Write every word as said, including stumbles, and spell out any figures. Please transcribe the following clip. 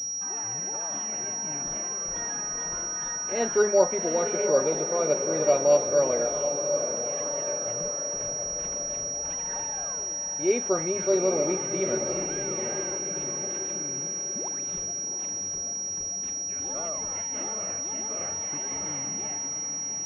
And three more people watched the short. Those are probably the three that I lost earlier. Yay for measly little weak demons.